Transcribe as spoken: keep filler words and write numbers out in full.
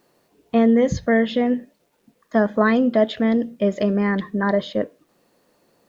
In this version, the Flying Dutchman is a man, not a ship.